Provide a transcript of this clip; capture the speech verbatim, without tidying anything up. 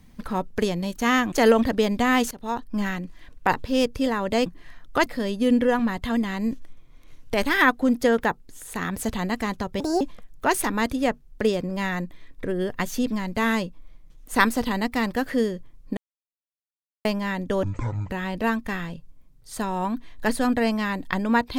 ขอเปลี่ยนนายจ้างจะลงทะเบียนได้เฉพาะงานประเภทที่เราได้ก็เคยยื่นเรื่องมาเท่านั้นแต่ถ้าหากคุณเจอกับสามสถานการณ์ต่อไปนี้ก็สามารถที่จะเปลี่ยนงานหรืออาชีพงานได้สามสถานการณ์ก็คือแรงงานโดนทำร้ายร่างกายสองกระทรวงแรงงานอนุมัติให้